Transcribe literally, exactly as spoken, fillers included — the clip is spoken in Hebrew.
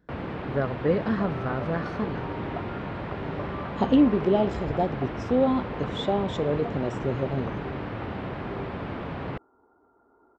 והרבה אהבה והכלה. האם בגלל חרדת ביצוע אפשר שלא להיכנס להיריון?